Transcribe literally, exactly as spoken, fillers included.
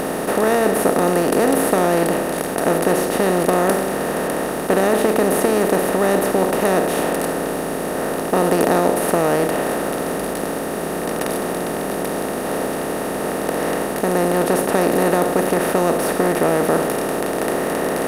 threads on the inside of this chin bar, but as you can see, the threads will catch on the outside. And then you'll just tighten it up with your Phillips screwdriver.